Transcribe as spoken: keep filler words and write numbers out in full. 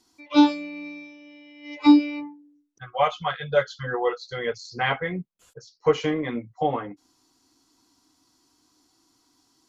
And watch my index finger, what it's doing. It's snapping, it's pushing and pulling.